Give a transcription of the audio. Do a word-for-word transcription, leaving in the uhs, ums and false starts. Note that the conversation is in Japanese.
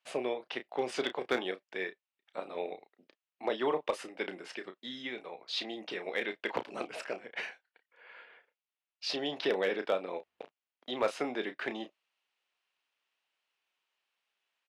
その結婚することによってあの、まあ、ヨーロッパ住んでるんですけど イーユー の市民権を得るってことなんですかね。市民権を得るとあの今住んでる国